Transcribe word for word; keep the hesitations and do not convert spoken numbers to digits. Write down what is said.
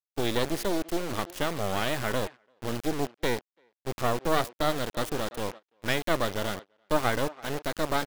पयल्या दिसा उठून म्हापशा म्होवाळें हाडप म्हणजे मुट्टे उठावटो आसता नरकासुराचो मेळटा बाजारांत तो हाडप आनी ताका बांदप